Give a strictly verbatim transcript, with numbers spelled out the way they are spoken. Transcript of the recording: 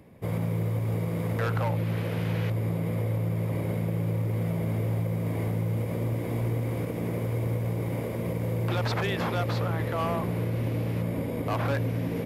Your call. Flap speed, flaps, car. Parfait.